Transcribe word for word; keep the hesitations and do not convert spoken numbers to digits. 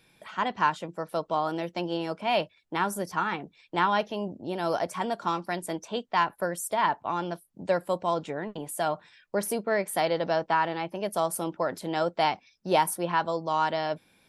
had a passion for football and they're thinking, okay, now's the time. Now I can, you know, attend the conference and take that first step on the, their football journey. So we're super excited about that. And I think it's also important to note that, yes, we have a lot of